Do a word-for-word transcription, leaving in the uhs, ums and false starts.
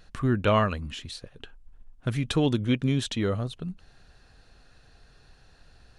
"Poor darling," she said. "Have you told the good news to your husband?"